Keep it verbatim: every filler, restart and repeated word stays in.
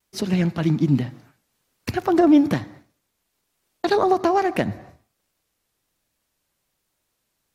surga yang paling indah. Kenapa enggak minta? Padahal Allah tawarkan.